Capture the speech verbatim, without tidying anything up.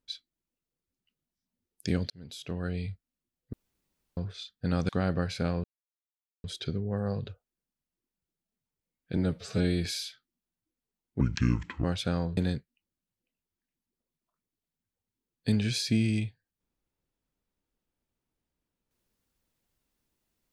the ultimate story, and others describe ourselves to the world in the place we give to ourselves in it, and just see